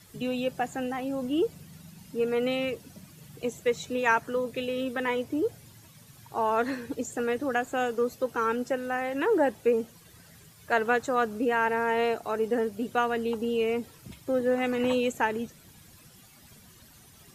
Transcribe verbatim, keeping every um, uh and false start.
Video ये पसंद आई होगी। ये मैंने स्पेशली आप लोगों के लिए ही बनाई थी और इस समय थोड़ा सा दोस्तों काम चल रहा है ना घर पे, करवा चौथ भी आ रहा है और इधर दीपावली भी है, तो जो है मैंने ये सारी